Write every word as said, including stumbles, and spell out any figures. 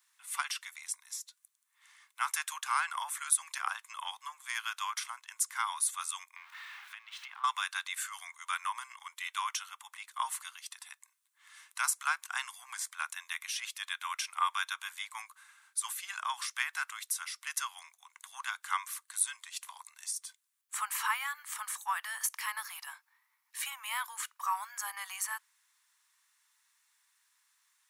falsch gewesen ist. Nach der totalen Auflösung der alten Ordnung wäre Deutschland ins Chaos versunken, wenn nicht die Arbeiter die Führung übernommen und die Deutsche Republik aufgerichtet hätten. Das bleibt ein Ruhmesblatt in der Geschichte der deutschen Arbeiterbewegung, so viel auch später durch Zersplitterung und Bruderkampf gesündigt worden ist. Von Feiern, von Freude ist keine Rede. Vielmehr ruft Braun seine Leser